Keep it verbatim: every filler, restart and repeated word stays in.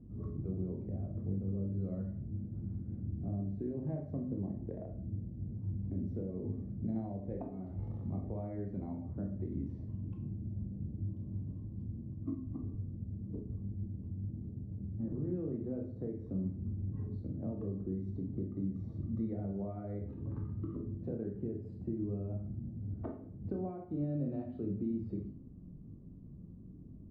the wheel cap where the lugs are. Um, so you'll have something like that. And so now I'll take my, my pliers and I'll crimp these. And it really does take some some elbow grease to get these D I Y tether kits to uh, to lock in and actually be secure.